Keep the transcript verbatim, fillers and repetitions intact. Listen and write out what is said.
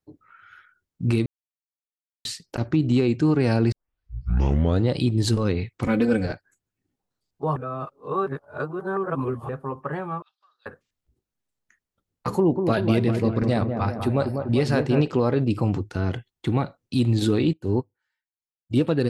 game, tapi dia itu realis. Namanya Inzoi. Pernah denger nggak? Wah, oh, aku tahu developernya mah. Aku lupa dia developernya apa. Cuma dia saat ini keluarnya di komputer. Cuma Inzoi itu dia pada